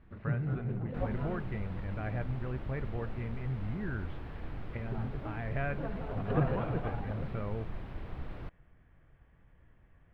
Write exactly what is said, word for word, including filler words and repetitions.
friends and we played a board game, and I hadn't really played a board game in years, and I had a lot of fun with it, and so